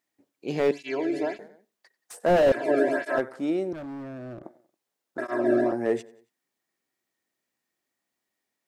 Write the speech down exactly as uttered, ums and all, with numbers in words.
E regiões, né? É, por exemplo, aqui na minha, na minha região.